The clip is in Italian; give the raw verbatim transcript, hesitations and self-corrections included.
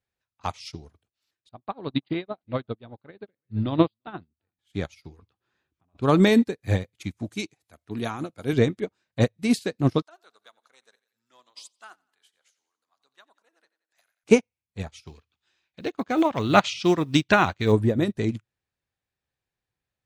assurdo. San Paolo diceva: noi dobbiamo credere nonostante sia assurdo. Naturalmente eh, ci fu chi, Tertulliano per esempio, eh, disse non soltanto che dobbiamo credere nonostante sia assurdo, ma dobbiamo credere perché è assurdo. Ed ecco che allora l'assurdità, che ovviamente è il